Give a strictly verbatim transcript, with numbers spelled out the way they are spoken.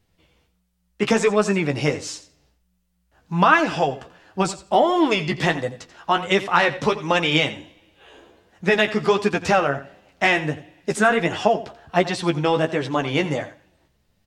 because it wasn't even his. My hope was only dependent on if I had put money in. Then I could go to the teller and it's not even hope. I just would know that there's money in there.